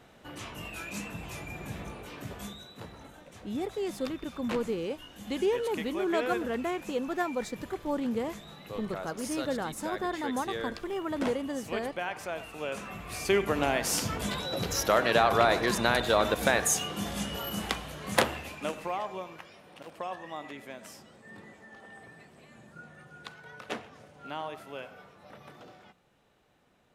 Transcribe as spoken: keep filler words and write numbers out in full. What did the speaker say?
இயற்கையை சொல்லிட்டு இருக்கும் போதே திடீர்னு விண்ணுலகம் ரெண்டாயிரத்தி எண்பதாம் வருஷத்துக்கு போறீங்க. உங்க கவிதைகள் அசாதாரணமான கற்பனை வளம் நிறைந்தது sir. Super nice. Starting it out right. Here's Nigel on defense. No problem. No problem on defense. Nollie flip.